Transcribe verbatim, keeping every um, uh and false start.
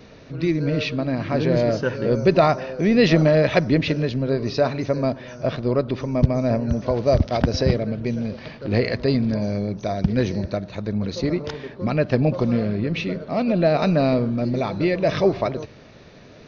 ديري ماهيش معناها حاجه بدعه، ينجم يحب يمشي النجم الرياضي الساحلي، فما اخذ ورد وفما معناها مفاوضات قاعده سايره ما بين الهيئتين تاع النجم وتاع الاتحاد المونستيري، معناتها ممكن يمشي. عندنا عندنا ملاعبيه لا خوف على